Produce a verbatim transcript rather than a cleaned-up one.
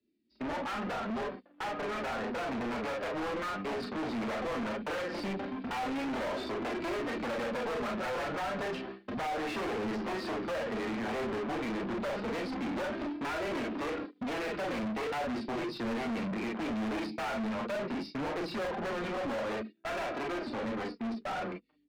Stiamo andando a prenotare tramite una piattaforma esclusiva con prezzi all'ingrosso. Perché? Perché la piattaforma Travel Advantage va a ricevere le stesse offerte che riceverebbe Booking piuttosto che Expedia, ma le mette direttamente a disposizione dei membri, che quindi risparmiano tantissimo e si occupano di promuovere ad altre persone questi risparmi.